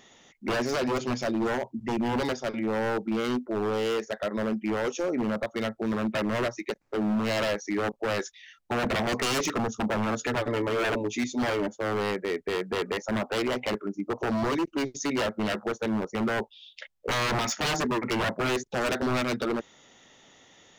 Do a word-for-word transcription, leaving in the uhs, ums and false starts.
Gracias a Dios me salió divino, me salió bien, pude sacar noventa y ocho y mi nota final fue un noventa y nueve, así que estoy muy agradecido pues con el trabajo que he hecho y con mis compañeros que también me ayudaron muchísimo en eso de, de, de, de, de esa materia, que al principio fue muy difícil y al final pues terminó siendo eh, más fácil porque ya pues todo era como una retroalimentación